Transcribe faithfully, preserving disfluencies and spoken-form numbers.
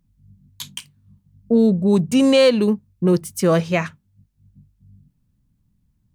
Ugwu dị n'elu n'etiti ọhịa.